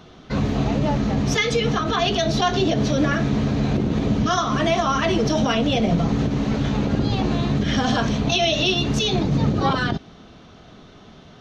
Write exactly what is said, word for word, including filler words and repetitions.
三军防炮已经刷去恒春啊，吼，安尼吼，啊你有做怀念的无？怀念吗？因为伊进哇。